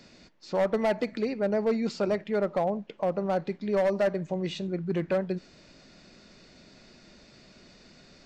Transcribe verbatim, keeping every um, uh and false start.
So automatically, whenever you select your account, automatically all that information will be returned in